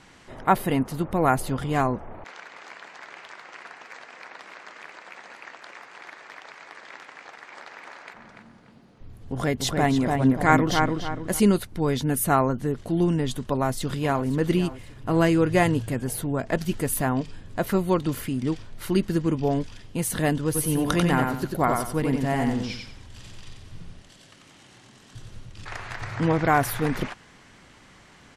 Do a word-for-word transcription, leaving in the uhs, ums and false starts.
à frente do Palácio Real. O rei de Espanha, Juan Carlos, assinou depois, na sala de colunas do Palácio Real em Madrid, a lei orgânica da sua abdicação a favor do filho, Filipe de Borbón, encerrando assim um reinado de quase quarenta anos. Um abraço entre